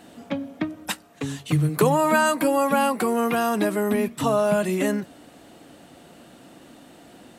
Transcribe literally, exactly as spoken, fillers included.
You've been going around, going around, going around every party and